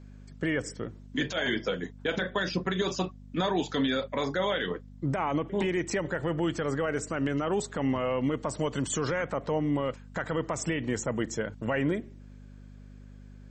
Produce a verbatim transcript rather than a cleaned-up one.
Приветствую. Витаю, Виталий. Я так понимаю, что придется на русском разговаривать? Да, но перед тем, как вы будете разговаривать с нами на русском, мы посмотрим сюжет о том, каковы последние события войны.